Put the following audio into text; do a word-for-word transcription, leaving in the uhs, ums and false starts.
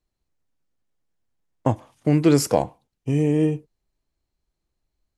あ、本当ですか？ええ。